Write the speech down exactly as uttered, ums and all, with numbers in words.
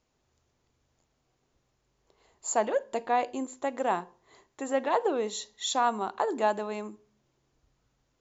салют такая инстагра ты загадываешь шама отгадываем